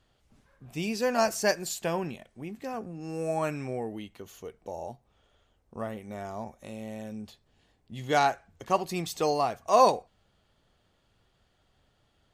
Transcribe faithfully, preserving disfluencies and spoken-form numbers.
these are not set in stone yet. We've got one more week of football right now, and you've got a couple teams still alive. Oh!